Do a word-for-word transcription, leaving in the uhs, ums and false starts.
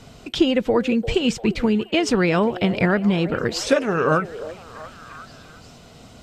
key to forging peace between Israel and Arab neighbors. Senator Ernst